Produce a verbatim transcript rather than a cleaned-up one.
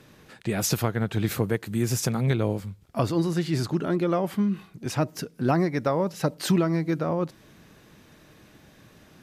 Die erste Frage natürlich vorweg, wie ist es denn angelaufen? Aus unserer Sicht ist es gut angelaufen. Es hat lange gedauert, es hat zu lange gedauert.